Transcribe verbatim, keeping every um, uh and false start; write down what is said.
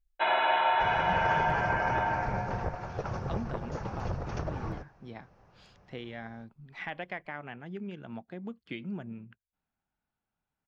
ấn tượng với các bạn. Dạ. Thì, à, hai trái cacao này nó giống như là một cái bước chuyển mình